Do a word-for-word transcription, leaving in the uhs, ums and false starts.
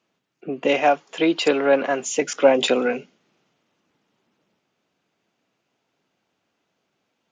They have three children and six grandchildren.